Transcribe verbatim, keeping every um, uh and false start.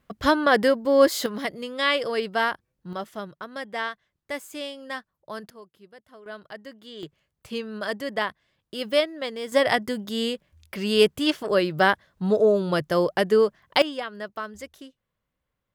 ꯃꯐꯝ ꯑꯗꯨꯕꯨ ꯁꯨꯝꯍꯠꯅꯤꯡꯉꯥꯏ ꯑꯣꯏꯕ ꯃꯐꯝ ꯑꯃꯗ ꯇꯁꯦꯡꯅ ꯑꯣꯟꯊꯣꯛꯈꯤꯕ ꯊꯧꯔꯝ ꯑꯗꯨꯒꯤ ꯊꯤꯝ ꯑꯗꯨꯗ ꯏꯚꯦꯟꯠ ꯃꯦꯅꯦꯖꯔ ꯑꯗꯨꯒꯤ ꯀ꯭ꯔꯤꯑꯦꯇꯤꯕ ꯑꯣꯏꯕ ꯃꯑꯣꯡ ꯃꯇꯧ ꯑꯗꯨ ꯑꯩ ꯌꯥꯝꯅ ꯄꯥꯝꯖꯈꯤ ꯫